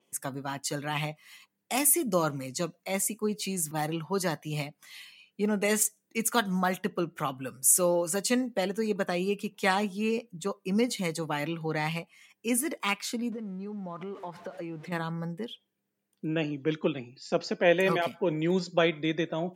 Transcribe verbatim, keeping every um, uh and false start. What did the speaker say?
इसका विवाद चल रहा है। ऐसे दौर में जब ऐसी कोई चीज वायरल हो जाती है, you know there it's got multiple problems. सो सचिन, पहले तो ये बताइए कि क्या ये जो इमेज है जो वायरल हो रहा है, is it actually the new model of the Ayodhya Ram मंदिर? नहीं, बिल्कुल नहीं। सबसे पहले okay. मैं आपको न्यूज बाइट दे देता हूँ